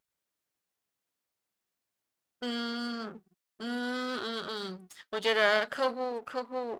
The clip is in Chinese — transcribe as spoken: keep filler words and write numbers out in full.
嗯，嗯嗯嗯，我觉得客户客户